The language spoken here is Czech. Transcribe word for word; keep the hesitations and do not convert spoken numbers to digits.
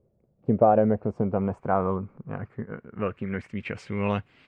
tím pádem jako jsem tam nestrávil nějak velké množství času, ale